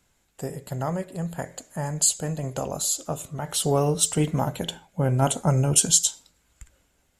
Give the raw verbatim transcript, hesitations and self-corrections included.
The economic impact and spending dollars of Maxwell Street Market were not unnoticed.